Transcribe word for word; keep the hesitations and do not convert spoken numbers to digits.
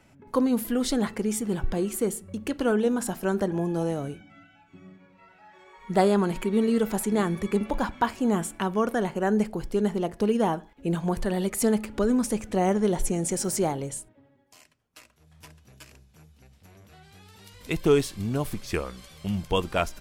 ¿Cómo influyen las crisis de los países y qué problemas afronta el mundo de hoy? Diamond escribió un libro fascinante que en pocas páginas aborda las grandes cuestiones de la actualidad y nos muestra las lecciones que podemos extraer de las ciencias sociales. Esto es No Ficción, un podcast